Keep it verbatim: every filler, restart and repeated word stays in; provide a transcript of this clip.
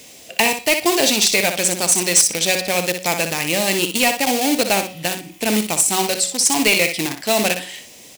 Até quando a gente teve a apresentação desse projeto pela deputada Daiane, e até ao longo da, da tramitação, da discussão dele aqui na Câmara,